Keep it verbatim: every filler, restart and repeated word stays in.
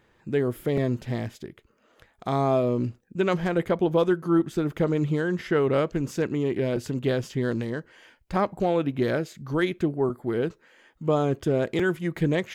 They are fantastic. Um, then I've had a couple of other groups that have come in here and showed up and sent me uh, some guests here and there. Top quality guests, great to work with, but uh, Interview Connection